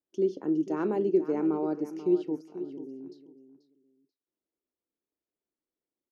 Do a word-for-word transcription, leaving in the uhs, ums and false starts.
an die damalige Wehrmauer des Kirchhofs angelehnt.